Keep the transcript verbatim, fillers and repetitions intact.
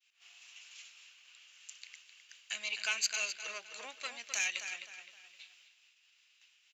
американская рок группа металлика.